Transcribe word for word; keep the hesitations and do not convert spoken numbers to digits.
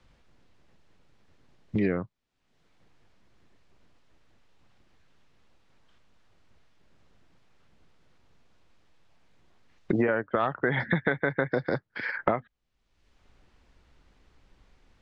Yeah. Yeah, exactly. That's